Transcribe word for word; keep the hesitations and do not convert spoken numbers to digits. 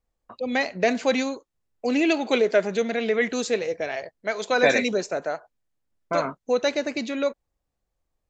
तो मैं done for you उन्हीं लोगों को लेता था जो मेरा लेवल टू से लेकर आए, मैं उसको अलग से नहीं बेचता था। तो हाँ. होता क्या था कि जो लोग